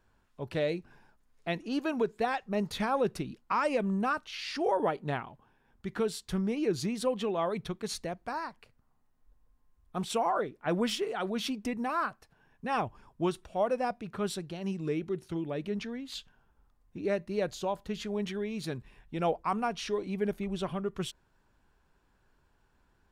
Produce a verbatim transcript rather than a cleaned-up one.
Okay? And even with that mentality, I am not sure right now, because to me, Azeez Ojulari took a step back. I'm sorry. I wish he, I wish he did not. Now, was part of that because, again, he labored through leg injuries? He had, he had soft tissue injuries, and, you know, I'm not sure even if he was one hundred percent.